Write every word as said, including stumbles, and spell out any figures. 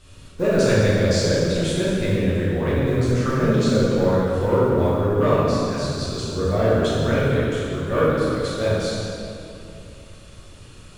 Then, as I think I said, Mister Smith came in every morning, and there was a tremendous outpouring of florid water and rums, essences, revivers, and renovators, regardless of expense.